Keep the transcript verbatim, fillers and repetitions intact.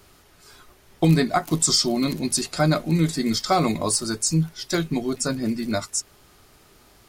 Um den Akku zu schonen und sich keiner unnötigen Strahlung auszusetzen, stellt Moritz sein Handy nachts